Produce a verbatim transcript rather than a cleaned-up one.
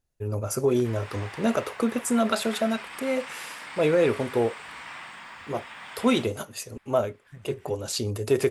るのがすごいいいなと思って、なんか特別な場所じゃなくて、まあ、いわゆる本当、まあ、トイレなんですよ。まあ、結構なシーンで出て